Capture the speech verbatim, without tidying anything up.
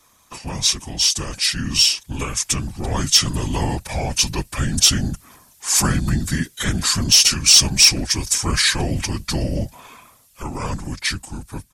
Classical statues left and right in the lower part of the painting, framing the entrance to some sort of threshold or door, around which a group of